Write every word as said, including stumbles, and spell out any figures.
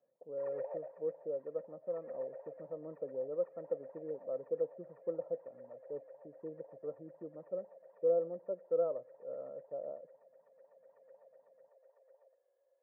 وشوف بوست يعجبك مثلا او شوف مثلا منتج يعجبك، فانت بتبتدي بعد كده تشوفه في كل حته، يعني بعد كده في فيسبوك وتروح يوتيوب مثلا طلع المنتج طلع لك آه